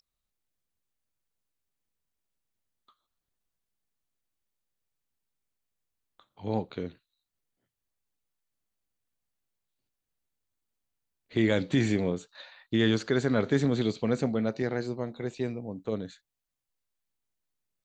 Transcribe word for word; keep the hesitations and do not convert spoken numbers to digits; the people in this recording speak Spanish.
Oh, ok. Gigantísimos. Y ellos crecen hartísimos. Si los pones en buena tierra, ellos van creciendo montones.